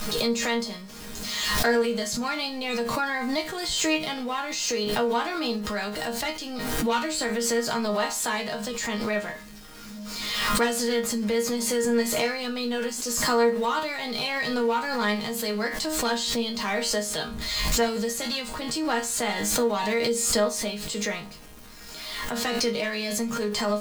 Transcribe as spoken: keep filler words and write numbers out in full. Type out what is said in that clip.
in Trenton. Early this morning, near the corner of Nicholas Street and Water Street, a water main broke, affecting water services on the west side of the Trent River. Residents and businesses in this area may notice discolored water and air in the water line as they work to flush the entire system, though the City of Quinte West says the water is still safe to drink. Affected areas include telephone